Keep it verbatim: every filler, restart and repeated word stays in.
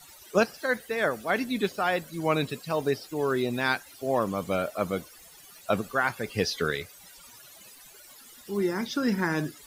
let's start there. Why did you decide you wanted to tell this story in that form of a of a of a graphic history? We actually had